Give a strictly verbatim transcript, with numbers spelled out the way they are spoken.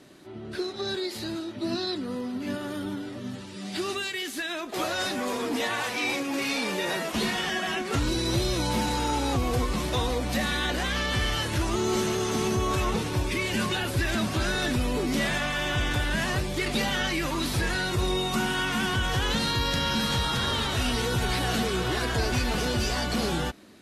Ku beri sepenuhnya, ku beri sepenuhnya ini darahku, oh darahku. Hiduplah sepenuhnya, dirgayu semua. Ini untuk kamu yang terima hati aku.